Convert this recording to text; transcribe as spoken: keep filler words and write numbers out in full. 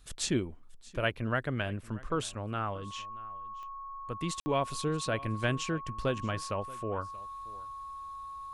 two that I can recommend from personal knowledge. But these two officers I can venture to pledge myself for.